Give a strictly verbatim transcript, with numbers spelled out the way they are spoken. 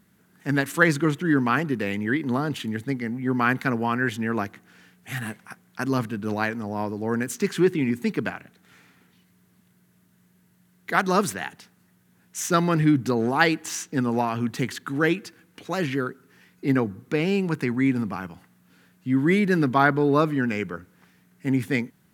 And that phrase goes through your mind today, and you're eating lunch, and you're thinking, your mind kind of wanders, and you're like, man, I, I'd love to delight in the law of the Lord. And it sticks with you, and you think about it. God loves that. Someone who delights in the law, who takes great pleasure in obeying what they read in the Bible. You read in the Bible, love your neighbor, and you think,